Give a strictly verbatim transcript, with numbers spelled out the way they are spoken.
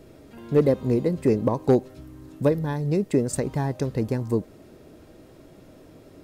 Người đẹp nghĩ đến chuyện bỏ cuộc. Với Mai, những chuyện xảy ra trong thời gian vừa